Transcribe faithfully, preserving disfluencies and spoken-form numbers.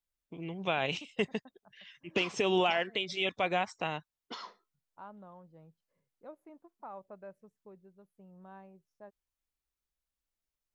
Não vai. Não tem celular, não tem dinheiro pra gastar. Ah, não, gente. Eu sinto falta dessas coisas assim, mas